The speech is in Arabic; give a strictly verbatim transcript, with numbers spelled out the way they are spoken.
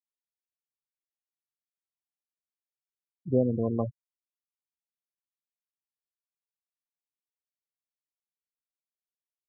جامد والله.